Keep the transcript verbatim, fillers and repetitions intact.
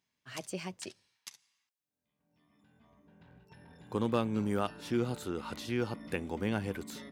はちはち。この番組は周波数 はちじゅうはちてんごメガヘルツ